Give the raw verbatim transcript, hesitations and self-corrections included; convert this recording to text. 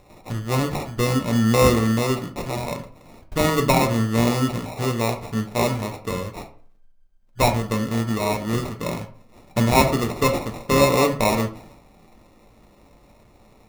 He's once been a murder nosy cad, telling about his loans and his office and farmhouse stuff. That had been eighty odd years ago. I'm happy to discuss the fair old body.